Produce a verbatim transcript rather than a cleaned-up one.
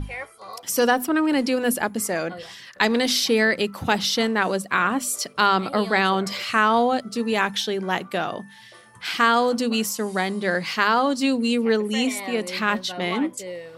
Careful. So that's what I'm going to do in this episode. Oh, yeah. I'm going to share a question that was asked um, around how do we actually let go? How do we surrender? How do we release the attachment